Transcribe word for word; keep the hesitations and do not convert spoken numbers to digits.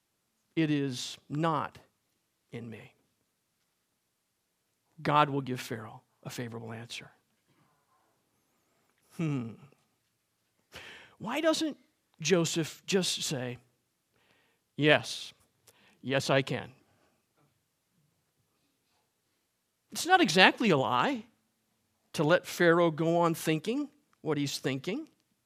It is not in me. God will give Pharaoh a favorable answer. Hmm. Why doesn't Joseph just say, yes, yes I can? It's not exactly a lie to let Pharaoh go on thinking what he's thinking.